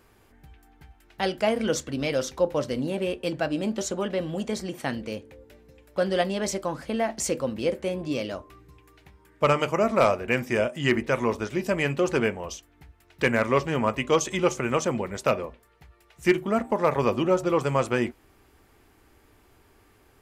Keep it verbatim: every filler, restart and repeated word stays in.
Al caer los primeros copos de nieve, el pavimento se vuelve muy deslizante. Cuando la nieve se congela, se convierte en hielo. Para mejorar la adherencia y evitar los deslizamientos debemos tener los neumáticos y los frenos en buen estado, circular por las rodaduras de los demás vehículos,